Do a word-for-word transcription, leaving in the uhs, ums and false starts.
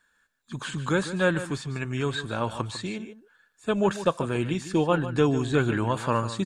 Deg useggas n alef u tmenmiya u sebɛa u xemsin, tamurt taqbaylit tuɣal ddaw uzaglu afransi